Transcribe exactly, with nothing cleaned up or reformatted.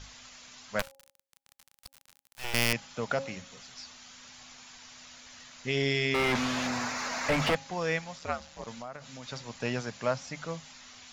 Bueno, eh, toca a ti entonces. Eh, ¿En qué podemos transformar muchas botellas de plástico